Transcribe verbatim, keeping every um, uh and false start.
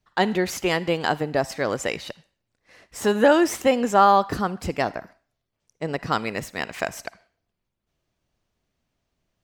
understanding of industrialization. So those things all come together in the Communist Manifesto.